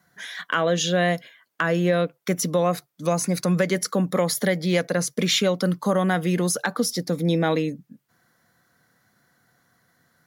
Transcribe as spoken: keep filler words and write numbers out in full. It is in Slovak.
ale že aj keď si bola v, vlastne v tom vedeckom prostredí a teraz prišiel ten koronavírus, ako ste to vnímali?